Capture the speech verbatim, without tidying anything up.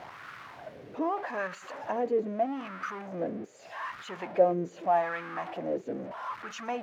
Parkhurst added many improvements to the gun's firing mechanism, which made